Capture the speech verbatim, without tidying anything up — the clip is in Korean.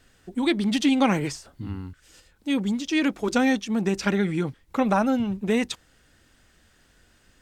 이게 민주주의인 건 알겠어. 음. 근데 이 민주주의를 보장해주면 내 자리가 위험. 그럼 나는 내